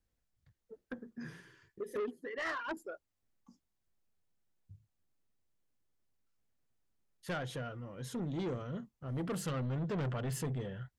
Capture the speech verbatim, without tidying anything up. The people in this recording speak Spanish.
Es el Serasa. Ya, ya, no, es un lío, ¿eh? A mí personalmente me parece que